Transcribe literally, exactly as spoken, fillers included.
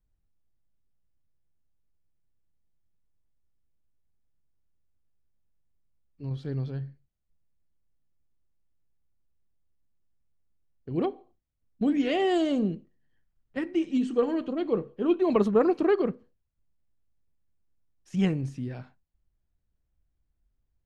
No sé, no sé. ¿Seguro? Muy bien. Eddie, y superamos nuestro récord. El último para superar nuestro récord. Ciencia.